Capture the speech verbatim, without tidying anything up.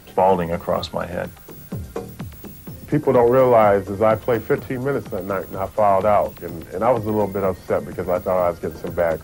balding across my head. People don't realize is I played fifteen minutes that night and I fouled out. And, and I was a little bit upset because I thought I was getting some bad